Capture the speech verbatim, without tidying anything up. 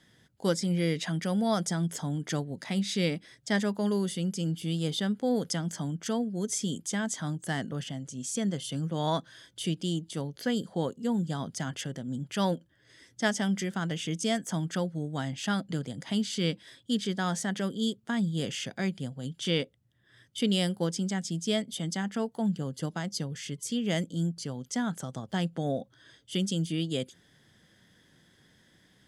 国庆日长周末将从周五开始，加州公路巡警局也宣布将从周五起加强在洛杉矶县的巡逻，取缔酒醉或用药驾车的民众。加强执法的时间从周五晚上六点开始，一直到下周一半夜十二点为止。去年国庆假期间，全加州共有九百九十七人因酒驾遭到逮捕。巡警局也